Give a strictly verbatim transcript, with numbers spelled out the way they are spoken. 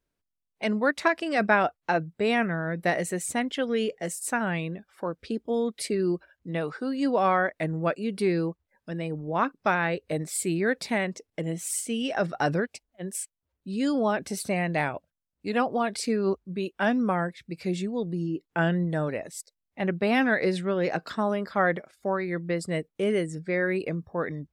And we're talking about a banner that is essentially a sign for people to know who you are and what you do when they walk by and see your tent in a sea of other tents. You want to stand out. You don't want to be unmarked because you will be unnoticed. And a banner is really a calling card for your business. It is very important.